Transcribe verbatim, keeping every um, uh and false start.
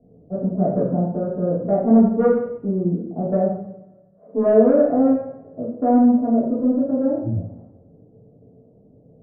I can type it faster, so that kind of breaks the, I guess, flow of, of some kind of sequences, I guess.